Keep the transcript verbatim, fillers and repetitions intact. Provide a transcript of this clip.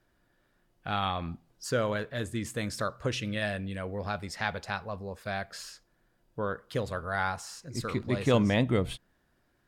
Um, so as, as these things start pushing in, you know, we'll have these habitat level effects where it kills our grass in certain it, places. They kill mangroves.